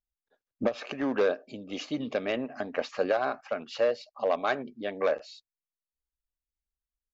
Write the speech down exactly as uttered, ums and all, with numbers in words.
Va escriure indistintament en castellà, francès, alemany i anglès.